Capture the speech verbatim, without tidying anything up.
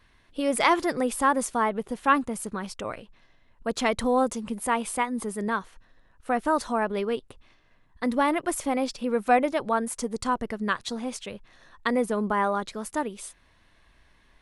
He was evidently satisfied with the frankness of my story, which I told in concise sentences enough, for I felt horribly weak, and when it was finished he reverted at once to the topic of natural history and his own biological studies.